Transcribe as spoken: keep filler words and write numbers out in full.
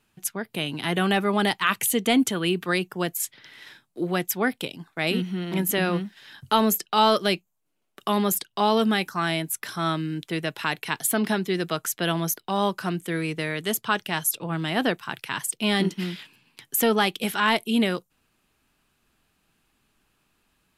it's working. I don't ever want to accidentally break what's what's working, right? Mm-hmm, and so mm-hmm. almost all like almost all of my clients come through the podcast. Some come through the books, but almost all come through either this podcast or my other podcast. And mm-hmm. so like if I, you know,